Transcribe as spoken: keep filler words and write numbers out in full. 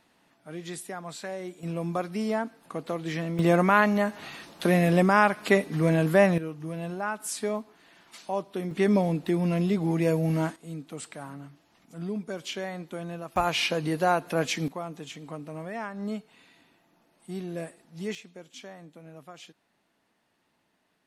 Registriamo sei in Lombardia, quattordici in Emilia Romagna, tre nelle Marche, due nel Veneto, due nel Lazio, otto in Piemonte, uno in Liguria e una in Toscana. L'uno per cento è nella fascia di età tra cinquanta e cinquantanove anni, il dieci per cento nella fascia